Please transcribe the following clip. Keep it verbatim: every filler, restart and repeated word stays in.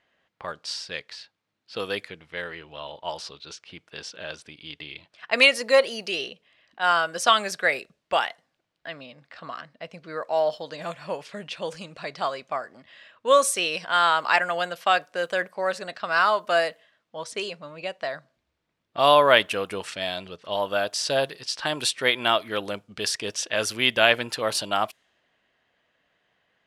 part six. So they could very well also just keep this as the E D. I mean, it's a good E D. Um, the song is great, but, I mean, come on. I think we were all holding out hope for Jolene by Dolly Parton. We'll see. Um, I don't know when the fuck the third chorus is going to come out, but we'll see when we get there. All right, JoJo fans, with all that said, it's time to straighten out your limp biscuits as we dive into our synopsis.